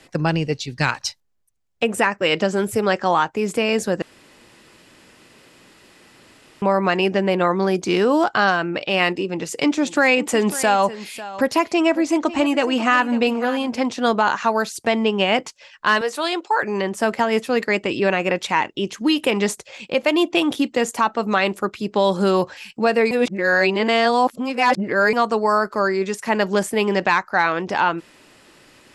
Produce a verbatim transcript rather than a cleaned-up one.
the money that you've got. Exactly. It doesn't seem like a lot these days with more money than they normally do, um, and even just interest rates. And so, and so protecting every single penny that we have and being really intentional about how we're spending it um, is really important. And so, Kelly, it's really great that you and I get to chat each week. And just, if anything, keep this top of mind for people who, whether you're during an during all the work or you're just kind of listening in the background, um,